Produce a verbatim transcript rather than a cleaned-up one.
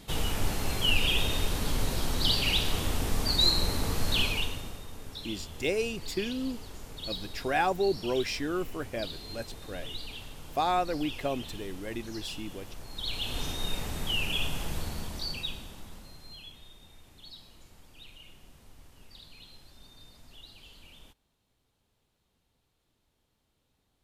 Is day two of the travel brochure for heaven. Let's pray. Father, we come today ready to receive what you...